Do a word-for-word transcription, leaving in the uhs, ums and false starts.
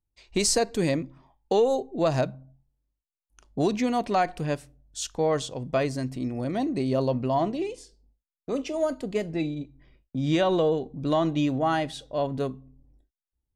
He said to him, "O Wahab, would you not like to have scores of Byzantine women, the yellow blondies? Don't you want to get the yellow blondie wives of the